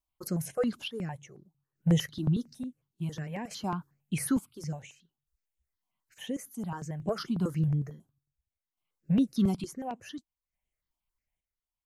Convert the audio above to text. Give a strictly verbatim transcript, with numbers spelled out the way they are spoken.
pomocą swoich przyjaciół, myszki Miki, jeża Jasia i sówki Zosi. Wszyscy razem poszli do windy. Miki nacisnęła przycisk.